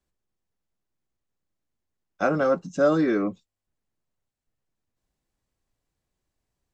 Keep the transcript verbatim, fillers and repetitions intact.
I don't know what to tell you.